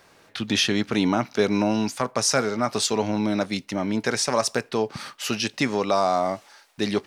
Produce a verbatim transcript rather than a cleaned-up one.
Tu dicevi prima, per non far passare Renato solo come una vittima, mi interessava l'aspetto soggettivo la- degli